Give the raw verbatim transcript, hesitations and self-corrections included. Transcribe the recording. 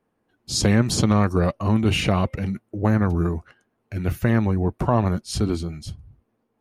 Sam Sinagra owned a shop in Wanneroo, and the family were prominent citizens.